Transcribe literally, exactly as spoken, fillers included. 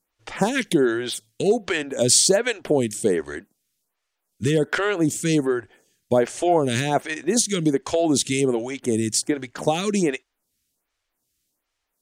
Packers opened a seven-point favorite. They are currently favored by four and a half. This is going to be the coldest game of the weekend. It's going to be cloudy and